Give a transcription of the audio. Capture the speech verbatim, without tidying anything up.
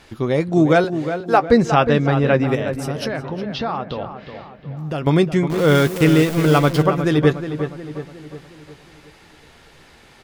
che è Google, Google l'ha pensata in maniera diversa, cioè ha cominciato dal momento in, eh, che le, la maggior parte delle persone